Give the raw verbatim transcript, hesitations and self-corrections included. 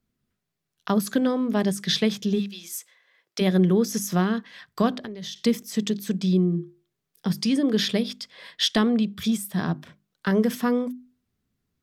Ausgenommen war das Geschlecht Levis, deren Los es war, Gott an der Stiftshütte zu dienen. Aus diesem Geschlecht stammen die Priester ab, angefangen